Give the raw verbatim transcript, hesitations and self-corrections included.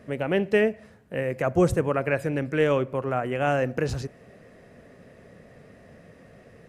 económicamente, eh, que apueste por la creación de empleo y por la llegada de empresas.